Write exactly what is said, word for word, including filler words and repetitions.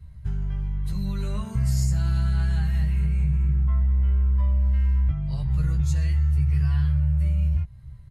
Tu lo sai, ho progetti grandi.